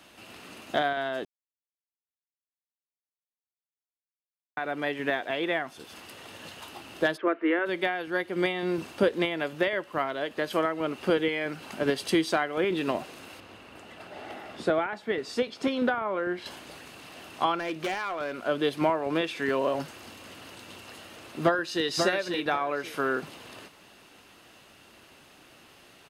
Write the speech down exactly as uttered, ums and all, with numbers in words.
Uh, I measured out eight ounces. That's what the other guys recommend putting in of their product. That's what I'm going to put in of this two cycle engine oil. So I spent sixteen dollars on a gallon of this Marvel Mystery Oil versus seventy dollars for